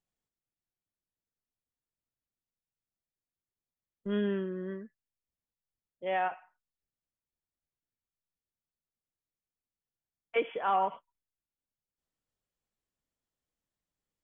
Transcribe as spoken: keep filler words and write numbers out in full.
Mhm. Ja, ich auch.